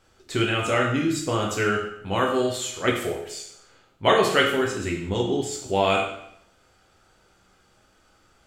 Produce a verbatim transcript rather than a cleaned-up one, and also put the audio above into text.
to announce our new sponsor, Marvel Strike Force. Marvel Strike Force is a mobile squad